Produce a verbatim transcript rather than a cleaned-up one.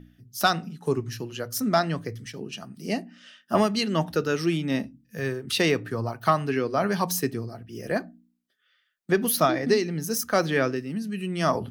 sen korumuş olacaksın, ben yok etmiş olacağım diye. Ama bir noktada Ruin'i e, şey yapıyorlar, kandırıyorlar ve hapsediyorlar bir yere. Ve bu sayede elimizde Scadrial dediğimiz bir dünya oluyor.